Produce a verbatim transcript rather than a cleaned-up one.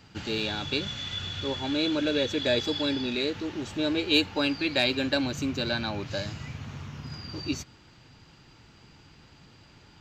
थे यहाँ पे, तो हमें मतलब ऐसे ढाई सौ पॉइंट मिले, तो उसमें हमें एक पॉइंट पे ढाई घंटा मशीन चलाना होता है। तो इस